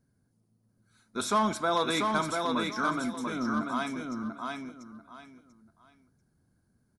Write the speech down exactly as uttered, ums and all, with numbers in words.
The song's melody the song's comes melody from a German tune, I'm, I'm, I'm, I'm